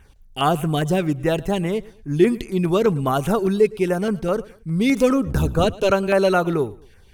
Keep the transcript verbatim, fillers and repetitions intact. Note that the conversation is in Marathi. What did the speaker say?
आज माझ्या विद्यार्थ्याने लिंक्डइनवर माझा उल्लेख केल्यानंतर मी जणू ढगात तरंगायला लागलो.